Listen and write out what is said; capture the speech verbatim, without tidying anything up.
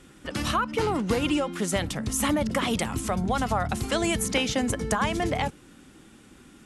Popular radio presenter Samet Gaida from one of our affiliate stations, Diamond F M.